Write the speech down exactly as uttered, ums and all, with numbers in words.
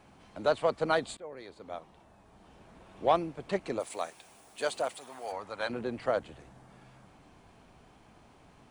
And that's what tonight's story is about. One particular flight, just after the war, that ended in tragedy.